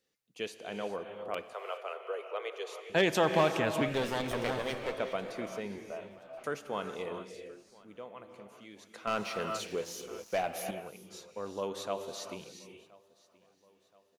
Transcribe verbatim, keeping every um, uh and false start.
Just, I know we're probably coming up on a break. Let me just... Hey, it's our podcast. We can go as long as we want. Let me pick up on two things then. First one is, we don't want to confuse conscience with bad feelings or low self-esteem.